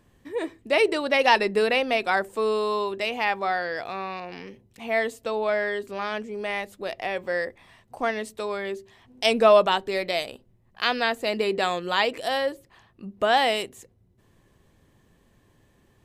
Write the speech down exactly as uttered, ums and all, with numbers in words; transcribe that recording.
They do what they got to do. They make our food. They have our um, hair stores, laundromats, whatever, corner stores, and go about their day. I'm not saying they don't like us, but